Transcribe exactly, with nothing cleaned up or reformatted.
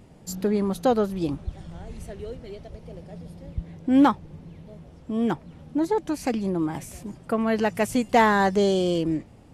Estuvimos todos bien. Ajá, ¿y salió inmediatamente a la calle usted? No, no, nosotros salimos más. Como es la casita de